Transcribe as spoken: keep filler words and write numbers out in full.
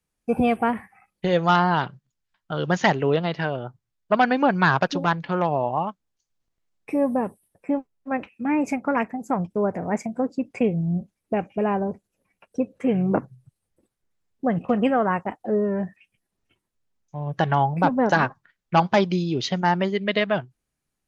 เท่ๆปะเท่มากเออมันแสนรู้ยังไงเธอแล้วมันไม่เหมือนหมาปัจจุบันเธอหรอคือแบบคือมันไม่ฉันก็รักทั้งสองตัวแต่ว่าฉันก็คิดถึงแบบเวลาเราคิดถึงแบบเหมือนคนที่เรารักอะเอออ๋อแต่น้องแบบคือแบบจากน้องไปดีอยู่ใช่ไหมไม่ได้ไม่ได้แบบ